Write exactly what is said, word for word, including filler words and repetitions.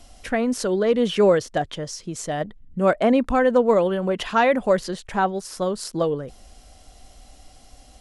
"Train so late as yours, Duchess," he said, "nor any part of the world in which hired horses travel so slowly."